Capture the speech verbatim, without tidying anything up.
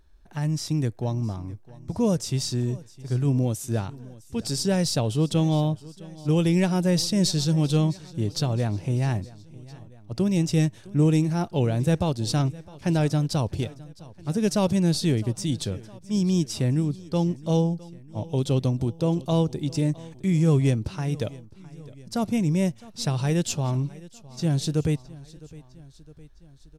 安心的光芒。不过其实这个路莫斯啊，不只是在小说中哦，罗琳让他在现实生活中也照亮黑暗。好多年前，罗琳他偶然在报纸上看到一张照片，啊，这个照片呢是有一个记者秘密潜入东欧，哦，欧洲东部东欧的一间育幼院拍的。照片里面小孩的床竟然是都被